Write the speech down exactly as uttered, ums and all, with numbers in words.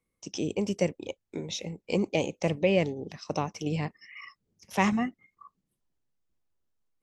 ايه؟ انت تربيه، مش إن... إن- يعني التربيه اللي خضعتي ليها، فاهمه؟